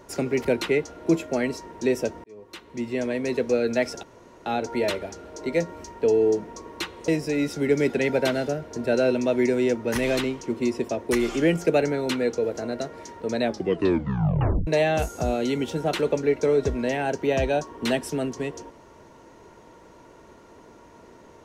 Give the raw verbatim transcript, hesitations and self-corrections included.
Complete करके कुछ points ले सकते हो बी जी एम आई में जब नेक्स्ट आर पी आएगा, ठीक है। तो इस इस वीडियो में इतना ही बताना था, ज़्यादा लंबा वीडियो ये बनेगा नहीं क्योंकि सिर्फ आपको ये इवेंट्स के बारे में मेरे को बताना था। तो मैंने आपको बताया नया ये मिशन आप लोग कंप्लीट करो, जब नया आर पी आएगा नेक्स्ट मंथ में